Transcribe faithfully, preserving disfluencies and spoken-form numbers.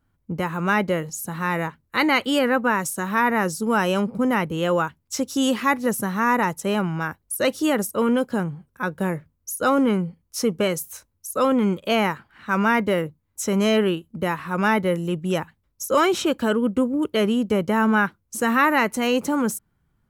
da hamadar Sahara. Ana iya raba Sahara zuwa yankuna da yawa, ciki har da Sahara ta Yamma, tsakiyar tsaunukan Agar, tsaunin Tibet, tsaunin Air, hamadar Tenere da hamadar Libya. Tsawon shekaru dubu ɗari da dama, Sahara ta yi ta